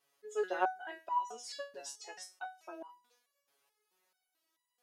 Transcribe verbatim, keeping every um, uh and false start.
Soldaten einen Basis-Fitness-Test abverlangt.